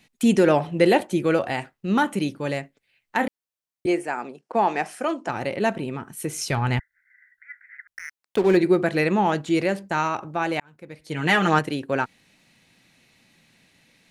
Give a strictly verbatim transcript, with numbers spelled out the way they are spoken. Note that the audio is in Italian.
Titolo dell'articolo è "Matricole, arri esami, come affrontare la prima sessione". Tutto quello di cui parleremo oggi in realtà vale anche per chi non è una matricola.